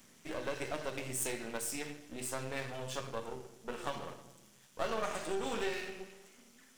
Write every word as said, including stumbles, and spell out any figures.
الذي أتى به السيد المسيح لسماه شربه بالخمرة. وقال له راح تقولوا لي